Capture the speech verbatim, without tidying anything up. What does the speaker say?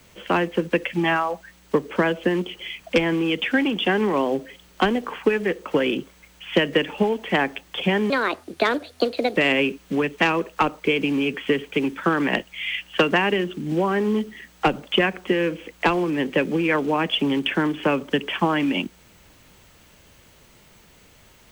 sides of the canal were present, and the Attorney General unequivocally said that Holtec cannot dump into the bay without updating the existing permit. So that is one objective element that we are watching in terms of the timing.